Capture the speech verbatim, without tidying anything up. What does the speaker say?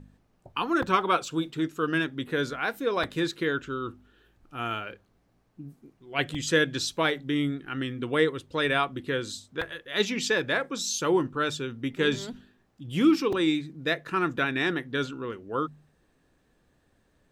I want to talk about Sweet Tooth for a minute because I feel like his character, uh, like you said, despite being, I mean, the way it was played out, because that, as you said, that was so impressive because mm-hmm. usually that kind of dynamic doesn't really work.